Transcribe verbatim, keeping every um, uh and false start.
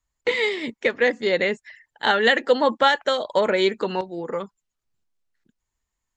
¿Qué prefieres? ¿Hablar como pato o reír como burro?